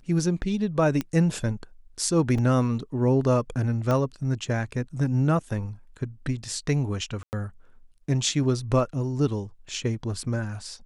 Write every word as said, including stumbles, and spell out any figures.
He was impeded by the infant, so benumbed, rolled up, and enveloped in the jacket that nothing could be distinguished of her, and she was but a little shapeless mass.